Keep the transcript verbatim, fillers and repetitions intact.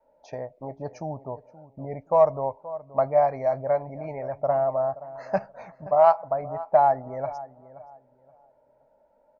Cioè, mi è piaciuto, mi ricordo magari a grandi linee la trama, ma, ma i dettagli e la